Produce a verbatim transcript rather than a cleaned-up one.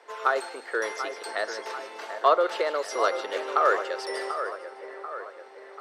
high concurrency capacity, auto channel selection and power adjustment,